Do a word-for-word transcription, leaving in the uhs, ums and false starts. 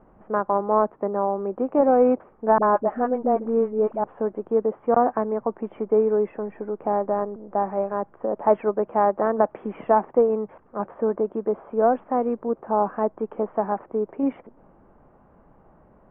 مقامات به ناامیدی گرایید و به همین دلیل یک افسردگی بسیار عمیق و پیچیده‌ای رو ایشون شروع کردن در حقیقت تجربه کردن و پیشرفت این افسردگی بسیار سریع بود تا حدی که سه هفته پیش